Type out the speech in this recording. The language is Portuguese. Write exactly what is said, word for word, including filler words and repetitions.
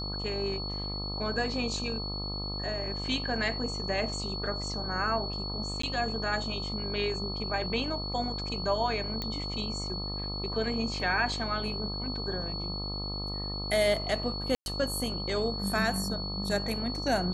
Porque quando a gente é, fica, né, com esse déficit de profissional que consiga ajudar a gente mesmo, que vai bem no ponto que dói, é muito difícil. E quando a gente acha, é um alívio muito grande. É, é porque, tipo assim, eu faço, já tem muitos anos,